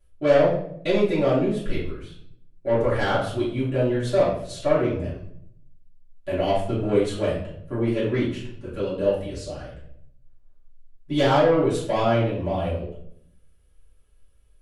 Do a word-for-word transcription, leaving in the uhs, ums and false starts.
Well, anything on newspapers, or perhaps what you've done yourself, starting them. And off the boys went, for we had reached the Philadelphia side. The hour was fine and mild,